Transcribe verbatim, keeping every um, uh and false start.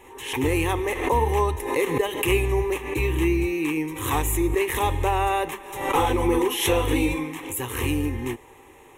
שני המאורות את דרכנו מאירים, חסידי חב"ד אנו מאושרים, זכינו